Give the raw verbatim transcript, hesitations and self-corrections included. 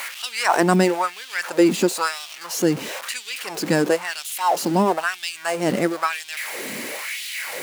Oh, yeah, and I mean, when we were at the beach just, uh, let's see, two weekends ago, they had a false alarm, and I mean, they had everybody in there